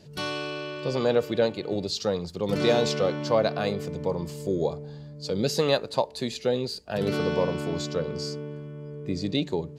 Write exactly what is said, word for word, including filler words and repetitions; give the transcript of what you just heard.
Doesn't matter if we don't get all the strings, but on the downstroke, try to aim for the bottom four. So missing out the top two strings, aiming for the bottom four strings. There's your D chord.